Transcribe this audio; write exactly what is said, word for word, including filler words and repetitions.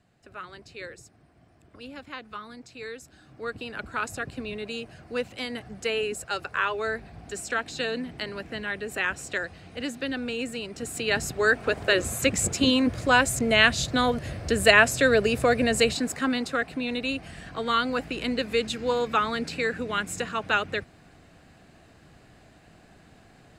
To volunteers. We have had volunteers working across our community within days of our destruction and within our disaster. It has been amazing to see us work with the sixteen plus national disaster relief organizations come into our community, along with the individual volunteer who wants to help out their